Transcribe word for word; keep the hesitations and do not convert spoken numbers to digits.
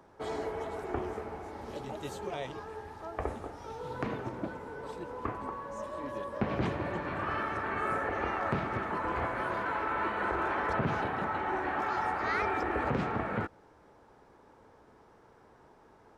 Headed this way.